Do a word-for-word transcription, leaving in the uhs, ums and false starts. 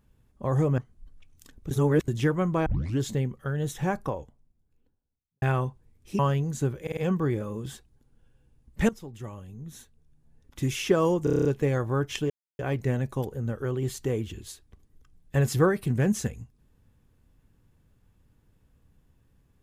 or whom, but over the German biologist named Ernest Haeckel. Now, he drawings of embryos, pencil drawings, to show that they are virtually identical in the earliest stages. And it's very convincing.